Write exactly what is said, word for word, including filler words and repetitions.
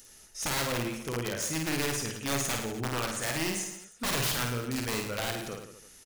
Szávai Viktória színművész és Gil Szabó humorzenész, Maros Sándor műveiből állított